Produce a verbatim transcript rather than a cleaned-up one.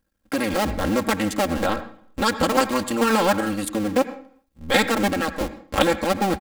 కానీ ఇలా నన్ను పట్టించుకోకుండా నా తర్వాత వచ్చిన వాళ్ళ ఆర్డర్లు తీసుకుంటుంటే బేకర్ మీద నాకు భలే కోపం